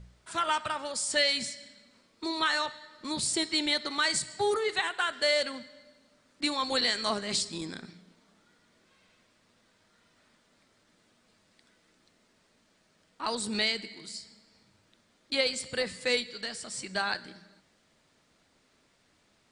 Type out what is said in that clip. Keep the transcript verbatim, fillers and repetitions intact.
Falar para vocês no maior, no sentimento mais puro e verdadeiro de uma mulher nordestina. Aos médicos e ex-prefeito dessa cidade,